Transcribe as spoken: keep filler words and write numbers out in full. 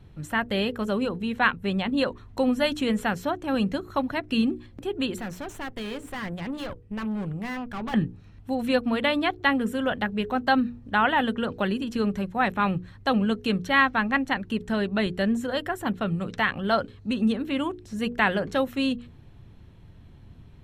Sa tế có dấu hiệu vi phạm về nhãn hiệu cùng dây chuyền sản xuất theo hình thức không khép kín, thiết bị sản xuất sa tế giả nhãn hiệu nằm ngổn ngang cáu bẩn. Vụ việc mới đây nhất đang được dư luận đặc biệt quan tâm, đó là lực lượng quản lý thị trường thành phố Hải Phòng tổng lực kiểm tra và ngăn chặn kịp thời bảy tấn rưỡi các sản phẩm nội tạng lợn bị nhiễm virus dịch tả lợn châu Phi.